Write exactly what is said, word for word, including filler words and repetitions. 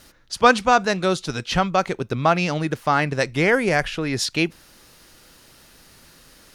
SpongeBob then goes to the chum bucket with the money, only to find that Gary actually escaped